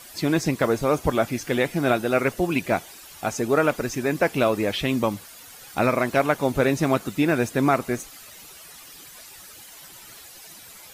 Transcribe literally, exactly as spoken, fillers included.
acciones encabezadas por la Fiscalía General de la República, asegura la presidenta Claudia Sheinbaum. Al arrancar la conferencia matutina de este martes,